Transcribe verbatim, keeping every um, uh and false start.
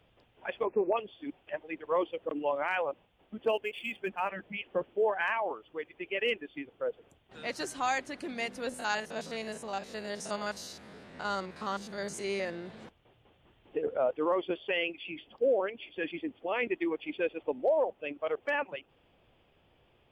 I spoke to one student, Emily DeRosa from Long Island, who told me she's been on her feet for four hours waiting to get in to see the president. It's just hard to commit to a side, especially in this election. There's so much um, controversy. and uh, DeRosa saying she's torn. She says she's inclined to do what she says is the moral thing, but her family